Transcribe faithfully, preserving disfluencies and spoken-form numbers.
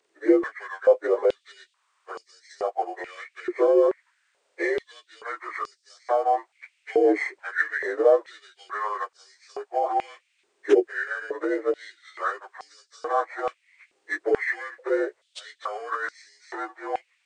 viéndoselo rápidamente restringida por unidades pesadas y rápidamente se desplazaron dos aviones hidrantes del gobierno de la provincia de Córdoba que operaron desde el aeropuerto de Altagracia y por suerte a esta hora ese incendio